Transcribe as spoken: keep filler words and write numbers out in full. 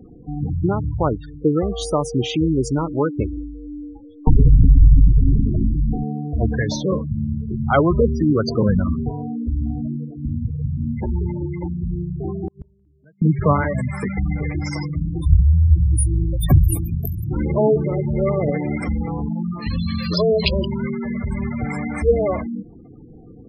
Not quite. The ranch sauce machine was not working. Okay, so I will go see what's going on. Let me try and fix this. Oh my god. Oh my god.